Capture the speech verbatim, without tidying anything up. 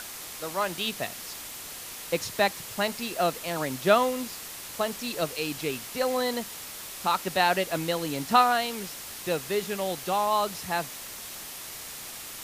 the run defense. Expect plenty of Aaron Jones, plenty of A J Dillon. Talked about it a million times. Divisional dogs have